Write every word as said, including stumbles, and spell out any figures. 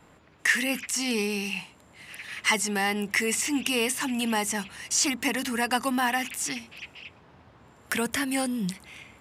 그랬지. 하지만 그 승계의 섭리마저 실패로 돌아가고 말았지. 그렇다면